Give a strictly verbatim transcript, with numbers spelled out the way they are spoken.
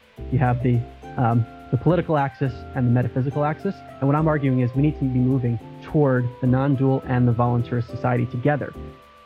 You have the um, the political axis and the metaphysical axis. And what I'm arguing is we need to be moving toward the non-dual and the voluntarist society together.